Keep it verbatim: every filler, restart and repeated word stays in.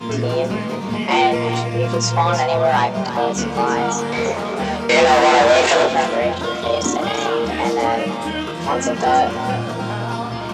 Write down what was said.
and you can spawn anywhere I can plant supplies. You know, when I wait for the preparation phase to end, and then once it does,